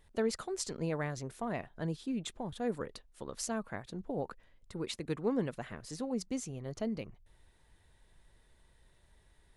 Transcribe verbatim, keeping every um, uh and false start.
There is constantly a rousing fire and a huge pot over it, full of sauerkraut and pork, to which the good woman of the house is always busy in attending.